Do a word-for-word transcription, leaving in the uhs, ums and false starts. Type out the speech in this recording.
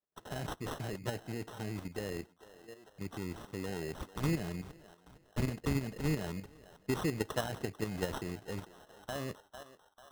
occupied by this very day, which is today, and, and, and, and, this is the classic injustice, and I,